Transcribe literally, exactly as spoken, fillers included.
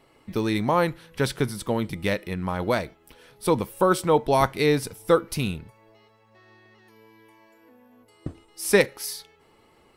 deleting mine just because it's going to get in my way. So the first note block is thirteen, six,